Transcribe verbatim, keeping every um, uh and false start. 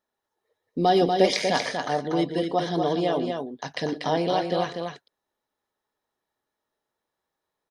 Mae o bellach ar lwybr gwahanol iawn ac yn ailadeiladu.